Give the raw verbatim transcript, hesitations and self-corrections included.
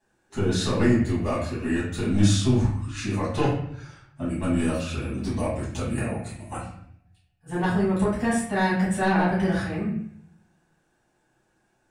ושרית ובאקרית ניסו שירתו. אני מניח שמדובר בנתניהו כמובן. אז אנחנו עם הפודקאסט הקצר אבא תרחם.